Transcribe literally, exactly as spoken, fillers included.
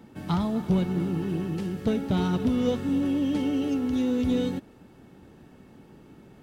Áo quần tôi tà bước như những